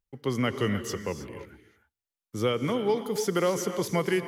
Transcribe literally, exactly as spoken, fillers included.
познакомиться поближе. Заодно Волков собирался посмотреть